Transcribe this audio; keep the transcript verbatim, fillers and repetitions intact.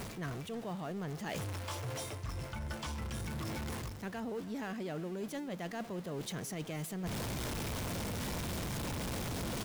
南中國海問題。大家好，以下係由陸女真為大家報道詳細嘅新聞。